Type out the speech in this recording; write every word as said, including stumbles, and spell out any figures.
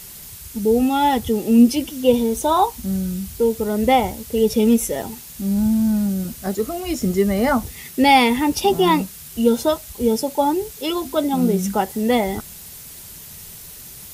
몸을 좀 움직이게 해서 음. 또 그런데 되게 재밌어요. 음, 아주 흥미진진해요? 네, 한 책이 음. 한 여섯, 여섯 권? 일곱 권 정도 음. 있을 것 같은데